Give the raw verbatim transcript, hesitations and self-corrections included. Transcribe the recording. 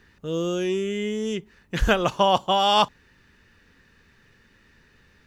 เฮ้ยอย่ารอ